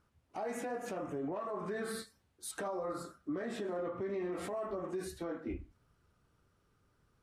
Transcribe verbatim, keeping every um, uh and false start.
I said something. One of these scholars mentioned an opinion in front of this twenty.